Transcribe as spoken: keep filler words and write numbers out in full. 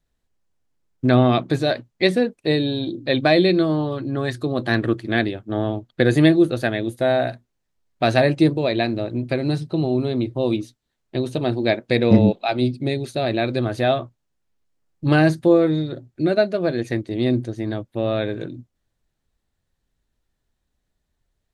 No, pues ah, ese, el, el baile no, no es como tan rutinario, no, pero sí me gusta, o sea, me gusta pasar el tiempo bailando, pero no es como uno de mis hobbies, me gusta más jugar, Ujú. pero a mí me gusta bailar demasiado, más por, no tanto por el sentimiento, sino por,